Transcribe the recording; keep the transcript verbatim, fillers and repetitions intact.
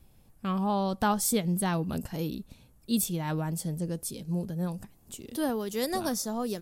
然后到现在我们可以一起来完成这个节目的那种感觉。对，我觉得那个时候也